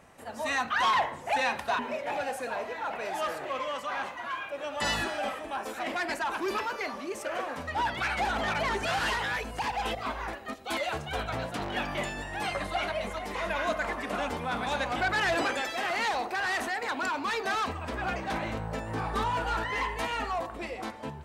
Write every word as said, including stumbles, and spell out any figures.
Senta, senta. O que tá acontecendo aí? O que tá acontecendo? Duas coroas, olha. Tô dando uma surra no fumaça. Rapaz, mas a ruiva é uma delícia, não? Para, para, para, para. Ai, ai. Estou vendo, você tá pensando que é o quê? A pessoa tá pensando que olha a outra, aquele de branco lá. Olha aqui. Peraí, peraí, cara, essa é minha mãe. A mãe não. Peraí, peraí. Dona Penélope.